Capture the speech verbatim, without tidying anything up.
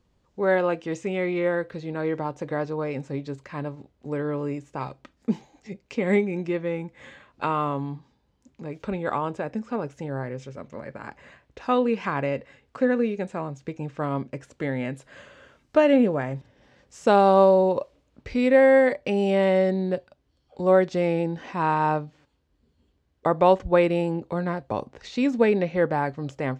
Where like your senior year, because you know you're about to graduate, and so you just kind of literally stop caring and giving, um, like putting your all into, I think it's called like senioritis or something like that. Totally had it. Clearly you can tell I'm speaking from experience. But anyway, so Peter and Laura Jean have are both waiting, or not both. She's waiting to hear back from Stanford